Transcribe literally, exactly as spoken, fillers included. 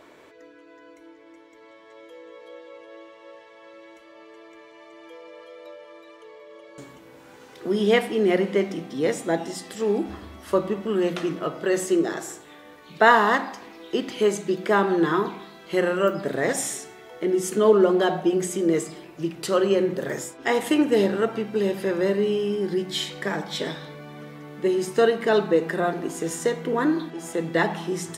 We have inherited it, yes, that is true for people who have been oppressing us. But it has become now Herero dress, and it's no longer being seen as Victorian dress. I think the Herero people have a very rich culture. The historical background is a set one, it's a dark history.